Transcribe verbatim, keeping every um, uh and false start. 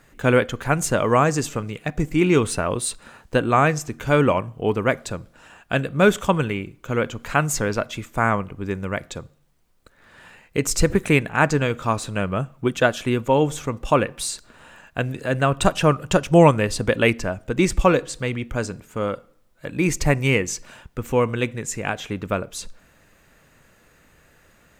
Colorectal cancer arises from the epithelial cells that lines the colon or the rectum, and most commonly colorectal cancer is actually found within the rectum. It's typically an adenocarcinoma, which actually evolves from polyps, and, and I'll touch on touch more on this a bit later, but these polyps may be present for at least ten years before a malignancy actually develops.